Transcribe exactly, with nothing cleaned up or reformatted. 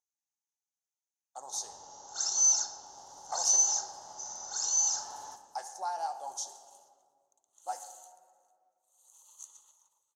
I don't see it. I don't see it. I flat out don't see it. Like,